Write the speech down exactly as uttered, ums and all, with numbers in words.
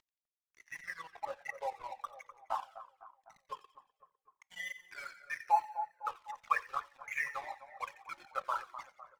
qui dépendent d'un point de vue gênant pour les produits d'appareils.